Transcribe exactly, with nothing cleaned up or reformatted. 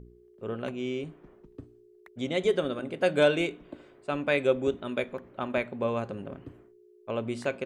Turun lagi. Gini aja teman-teman, kita gali sampai gabut, sampai sampai ke bawah teman-teman. Kalau bisa kita